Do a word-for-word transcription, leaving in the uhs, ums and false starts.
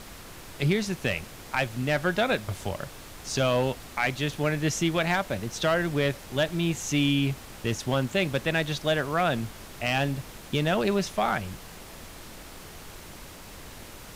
here's the thing. I've never done it before. So I just wanted to see what happened. It started with, let me see this one thing. But then I just let it run. And, you know, it was fine.